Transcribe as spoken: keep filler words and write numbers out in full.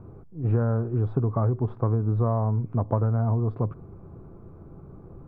že, že se dokáže postavit za napadeného, za slabší.